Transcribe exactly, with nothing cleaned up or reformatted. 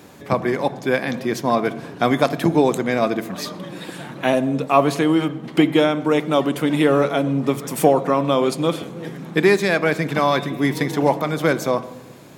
Probably up the ante a small bit, and we got the two goals that made all the difference. And obviously we have a big um, break now between here and the, the fourth round now, isn't it? It is, yeah, but I think, you know, I think we have things to work on as well, so